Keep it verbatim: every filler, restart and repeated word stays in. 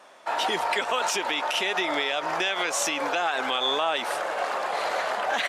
You've got to be kidding me. I've never seen that in my life.